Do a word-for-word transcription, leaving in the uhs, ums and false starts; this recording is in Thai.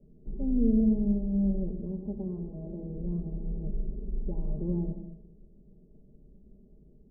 ช่วงนี้มันราชการอะไรยังยาวด้วย